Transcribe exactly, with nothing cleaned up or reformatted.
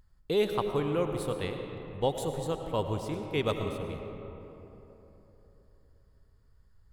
এই সাফল্যৰ পিছতে বক্স অফিচত ফ্লপ হৈছিল কেইবাখনো ছবি।